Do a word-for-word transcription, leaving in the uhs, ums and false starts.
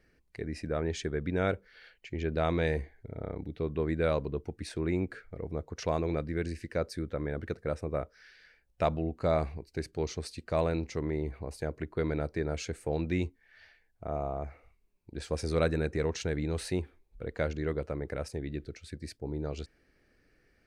kedysi dávnejšie webinár, čiže dáme buď to do videa alebo do popisu link, rovnako článok na diverzifikáciu, tam je napríklad krásna tá tabuľka od tej spoločnosti Kalen, čo my vlastne aplikujeme na tie naše fondy, a kde sú vlastne zoradené tie ročné výnosy pre každý rok a tam je krásne vidieť to, čo si ty spomínal, že